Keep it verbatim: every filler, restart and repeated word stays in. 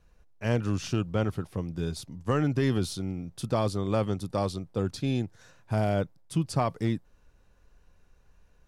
Andrew should benefit from this. Vernon Davis in two thousand eleven, two thousand thirteen had two top eight